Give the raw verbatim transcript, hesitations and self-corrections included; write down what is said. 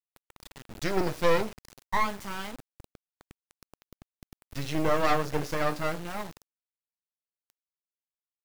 doing the thing. On time. Did you know I was going to say on time? No.